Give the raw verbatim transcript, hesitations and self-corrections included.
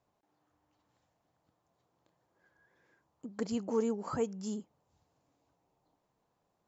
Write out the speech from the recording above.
григорий уходи